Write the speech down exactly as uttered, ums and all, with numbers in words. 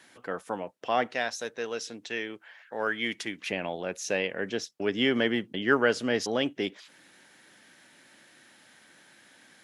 or from a podcast that they listen to, or a YouTube channel, let's say, or just with you, maybe your resume is lengthy.